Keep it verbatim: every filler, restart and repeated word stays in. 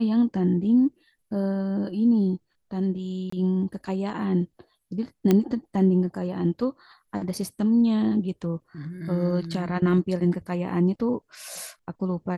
yang tanding eh, ini tanding kekayaan. Jadi nanti t- tanding kekayaan tuh ada sistemnya gitu. Eh, cara Hmm. nampilin kekayaannya tuh aku lupa